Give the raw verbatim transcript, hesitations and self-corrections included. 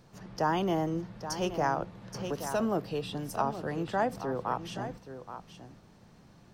Dine-in, take-out, with some locations offering drive-through option.